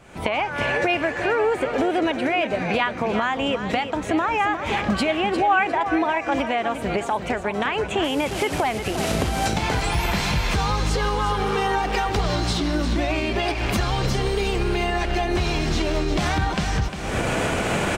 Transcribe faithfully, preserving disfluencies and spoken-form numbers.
Raver Cruz, Lulu Madrid, Bianco Mali, Betong Sumaya, Jillian Ward at Mark Oliveros this October nineteenth to twentieth.